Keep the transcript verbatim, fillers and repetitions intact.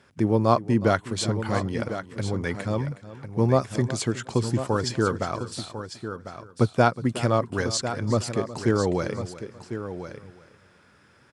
They will not be back for some time yet, and when they come, will not think to search closely for us hereabouts. But that we cannot risk, and must get clear away.